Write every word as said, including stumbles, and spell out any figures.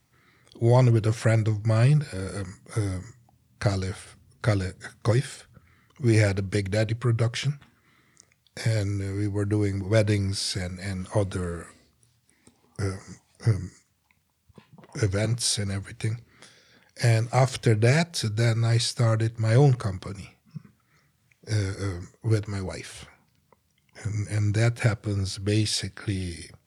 one with a friend of mine, uh, uh, Khalif, Khalif Koif. We had a Big Daddy production, and uh, we were doing weddings and, and other um, um, events and everything. And after that, then I started my own company uh, uh, with my wife. And, and that happens basically